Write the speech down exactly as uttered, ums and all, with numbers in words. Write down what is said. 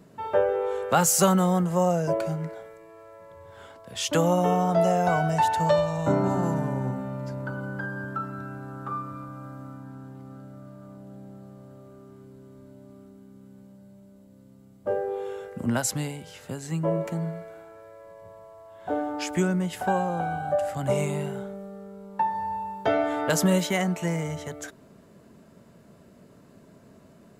was Sonne und Wolken, der Sturm, der um mich tobt. Nun lass mich versinken, spül mich fort von hier, lass mich endlich ertrinken.